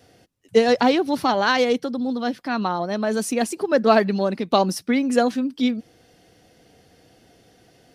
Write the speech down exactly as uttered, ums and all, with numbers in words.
Aí eu vou falar e aí todo mundo vai ficar mal, né? Mas assim, assim como Eduardo e Mônica em Palm Springs, é um filme que